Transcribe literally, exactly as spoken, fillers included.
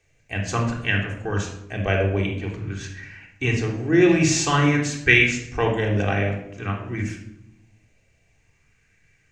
and some, and of course, and by the weight you'll lose. It's a really science-based program that I, you know, we've